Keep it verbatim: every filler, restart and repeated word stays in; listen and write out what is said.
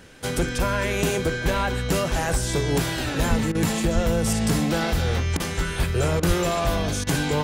The time, but not the hassle. Now you're just another lover lost.